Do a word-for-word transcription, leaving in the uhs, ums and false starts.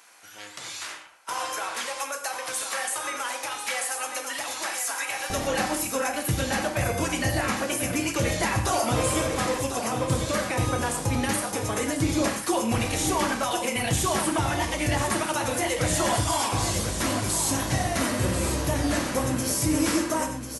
Pinakamadami ko sa presa, may mahikang pyesa, ramdam nila ang pwesa. Kaya ko lang kung sigurado titulado, pero buti na lang panipibili ko rektado. Mga isip, parukot paghawak ng tour, kahit pa nasa Pinas, apil pa rin ang ligo. Komunikasyon ng bawat generasyon, sumama na kayo lahat sa makabagong selebrasyon. Selebrasyon isa, dalawang disipa.